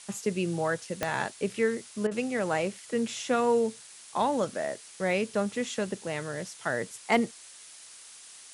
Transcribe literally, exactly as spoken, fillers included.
has to be more to that. If you're living your life, then show all of it, right? Don't just show the glamorous parts. And